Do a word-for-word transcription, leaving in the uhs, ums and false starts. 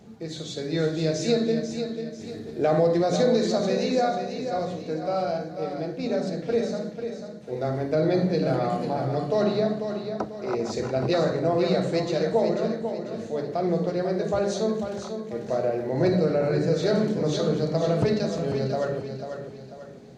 Eso se dio el día siete. La motivación de esa medida estaba sustentada en mentiras expresas. Fundamentalmente la más notoria, eh, se planteaba que no había fecha de cobro. Fue tan notoriamente falso que para el momento de la realización no solo ya estaba la fecha, sino ya estaba el